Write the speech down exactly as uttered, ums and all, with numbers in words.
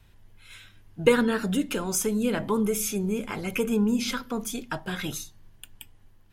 Bernard Duc a enseigné la bande dessinée à l'Académie Charpentier à Paris.